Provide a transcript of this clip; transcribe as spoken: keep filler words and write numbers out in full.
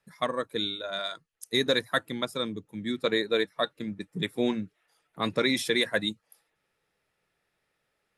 يحرك ال يقدر يتحكم مثلا بالكمبيوتر، يقدر يتحكم بالتليفون عن طريق الشريحه دي.